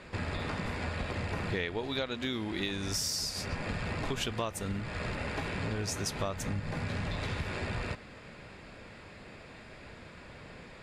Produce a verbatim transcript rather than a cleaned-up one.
Okay, what we gotta do is push a button. There's this button.